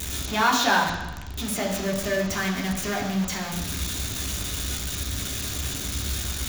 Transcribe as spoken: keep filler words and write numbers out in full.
Yasha, he said for the third time in a threatening tone.